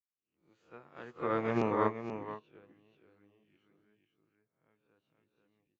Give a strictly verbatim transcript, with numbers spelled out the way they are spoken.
gusa ariko bamwe mu bamwe mu bakurikiranye